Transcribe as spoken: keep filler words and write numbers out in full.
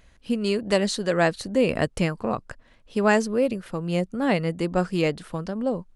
He knew that I should arrive today at ten o'clock. He was waiting for me at nine at the Barrière de Fontainebleau.